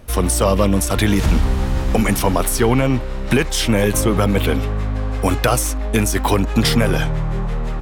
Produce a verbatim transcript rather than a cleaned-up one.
von Servern und Satelliten, um Informationen blitzschnell zu übermitteln. Und das in Sekundenschnelle.